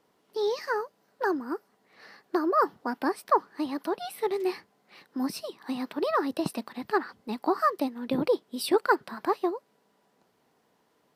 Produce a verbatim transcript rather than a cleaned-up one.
にーはお、どうも。どうも、私とあやとりするね。もしあやとりの相手してくれたら、猫飯店の料理いっしゅうかんただよ。